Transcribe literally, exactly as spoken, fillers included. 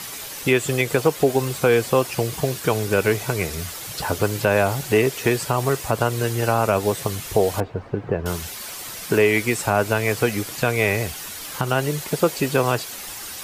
예수님께서 복음서에서 중풍병자를 향해 작은 자야 내 죄사함을 받았느니라 라고 선포하셨을 때는 레위기 사 장에서 육 장에 하나님께서 지정하신